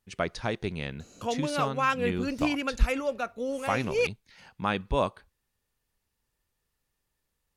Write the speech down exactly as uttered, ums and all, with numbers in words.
by typing in Tucson New Thought. Finally, my book